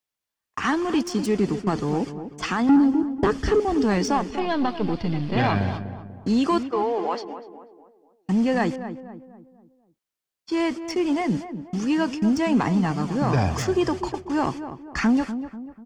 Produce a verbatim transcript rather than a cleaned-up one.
아무리 지지율이 높아도 사 년으로 딱 한 번 더 해서 팔 년밖에 못 했는데요. 네. 이것도 관계가 있어요. 시의 트리는 무게가 굉장히 많이 나가고요. 네. 크기도 컸고요. 강력